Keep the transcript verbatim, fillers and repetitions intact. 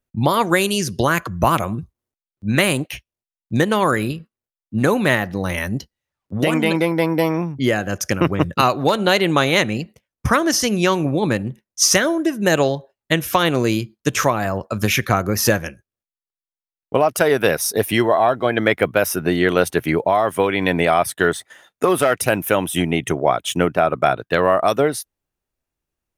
Ma Rainey's Black Bottom, Mank, Minari, Nomadland. Ding, one, ding, ding, ding, ding. Yeah, that's going to win. uh, One Night in Miami, Promising Young Woman, Sound of Metal, and finally, The Trial of the Chicago Seven. Well, I'll tell you this. If you are going to make a best of the year list, if you are voting in the Oscars, those are ten films you need to watch. No doubt about it. There are others.